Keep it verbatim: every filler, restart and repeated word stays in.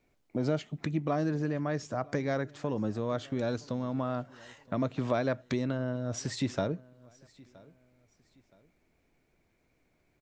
Mas eu acho que o Peaky Blinders ele é mais a pegada que tu falou, mas eu acho que o Yellowstone é uma, é uma que vale a pena assistir, sabe?